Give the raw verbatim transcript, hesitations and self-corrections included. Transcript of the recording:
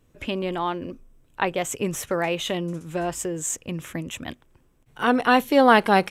opinion on, I guess, inspiration versus infringement? I I feel like I